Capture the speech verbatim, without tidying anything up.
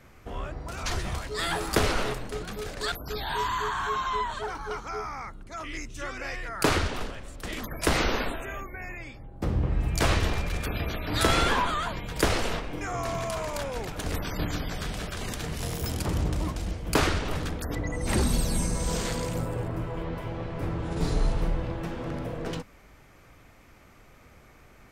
Come meet your maker! Let's take it! Too many! No!